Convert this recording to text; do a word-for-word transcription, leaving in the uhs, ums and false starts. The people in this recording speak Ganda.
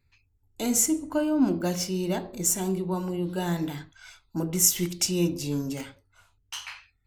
Ensibuko y'omugga Kiyira esangibwa mu Uganda mu disitulikiti y'e Jinja.